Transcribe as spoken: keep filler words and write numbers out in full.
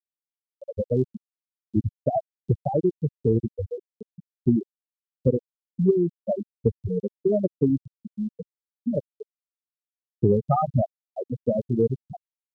decided to stay in the field, but it feels like the field is still a place to be the field. So I thought that I just graduated